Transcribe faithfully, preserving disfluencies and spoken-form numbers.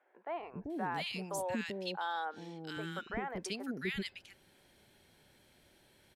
things Ooh, that things people, that people um, um, take for granted. Take because for granted because